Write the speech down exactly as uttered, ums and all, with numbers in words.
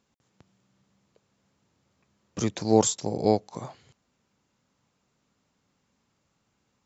притворство okko